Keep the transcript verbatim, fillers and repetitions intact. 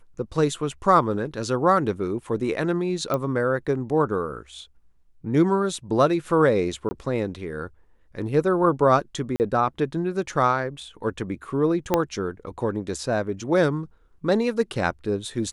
The place was prominent as a rendezvous for the enemies of American borderers. Numerous bloody forays were planned here, and hither were brought to be adopted into the tribes or to be cruelly tortured according to savage whim many of the captives whose